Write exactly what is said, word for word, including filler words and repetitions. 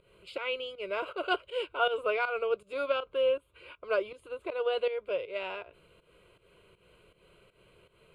shining, and I, I was like, I don't know what to do about this. I'm not used to this kind of weather, but yeah.